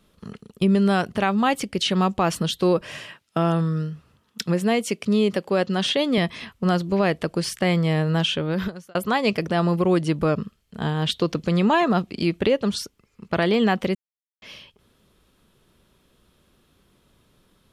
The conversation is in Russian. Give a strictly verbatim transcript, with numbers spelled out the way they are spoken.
именно травматика чем опасна, что, вы знаете, к ней такое отношение, у нас бывает такое состояние нашего сознания, когда мы вроде бы что-то понимаем, и при этом параллельно отрицаем.